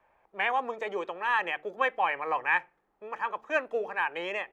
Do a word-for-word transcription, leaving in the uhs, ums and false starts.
แม้ว่ามึงจะอยู่ตรงหน้าเนี่ยกูก็ไม่ปล่อยมันหรอกนะมึงมาทำกับเพื่อนกูขนาดนี้เนี่ย